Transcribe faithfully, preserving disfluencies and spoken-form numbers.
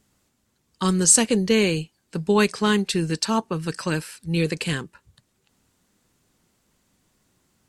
On the second day, the boy climbed to the top of the cliff near the camp.